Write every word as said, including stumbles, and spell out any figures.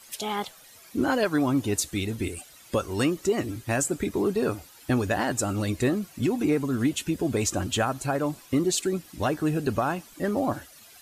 Dad. Not everyone gets B two B, but LinkedIn has the people who do. And with ads on LinkedIn, you'll be able to reach people based on job title, industry, likelihood to buy, and more.